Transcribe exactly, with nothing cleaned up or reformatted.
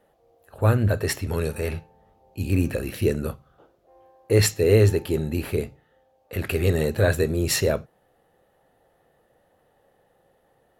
Juan da testimonio de él y grita diciendo: Este es de quien dije, el que viene detrás de mí sea